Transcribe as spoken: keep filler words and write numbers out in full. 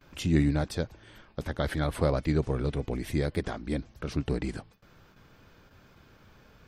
cuchillo y un hacha, hasta que al final fue abatido por el otro policía, que también resultó herido.